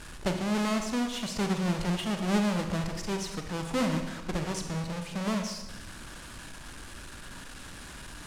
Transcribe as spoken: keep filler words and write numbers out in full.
Thanking the master, she stated her intention of leaving the Atlantic States for California with her husband in a few months.